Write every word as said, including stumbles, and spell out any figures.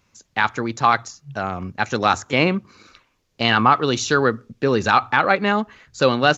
after we talked um, after the last game, and I'm not really sure where Billy's out at right now. So unless